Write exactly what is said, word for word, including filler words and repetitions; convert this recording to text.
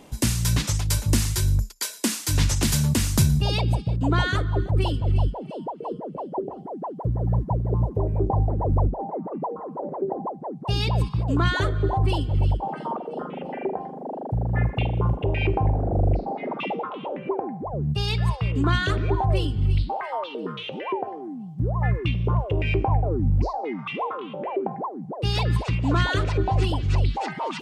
It's my beat.